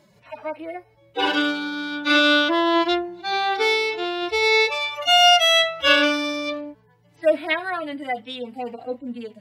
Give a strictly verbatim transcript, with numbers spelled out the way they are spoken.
Half rock here. So hammer on into that D and play the open D of the